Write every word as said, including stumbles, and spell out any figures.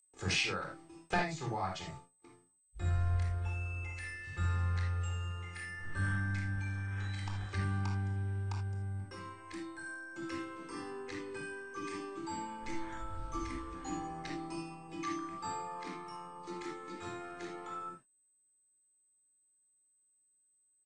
For sure. Thanks for watching.